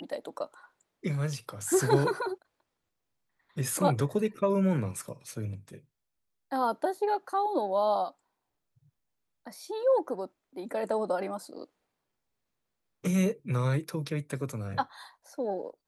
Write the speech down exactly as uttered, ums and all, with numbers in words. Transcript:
みたいとか。え、マジか、すごい。え、そまのどこで買うもんなんですか、そういうのって。あ、私が買うのは、あ、新大久保って行かれたことあります？え、ない、東京行ったことない。あ、そう。